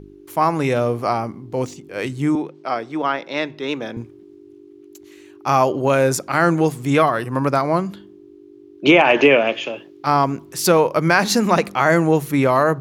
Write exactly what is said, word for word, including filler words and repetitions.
fondly of um, both uh, U, uh, U I and Damon uh, was Iron Wolf V R. You remember that one? Yeah, I do, actually. Um, so imagine like Iron Wolf V R,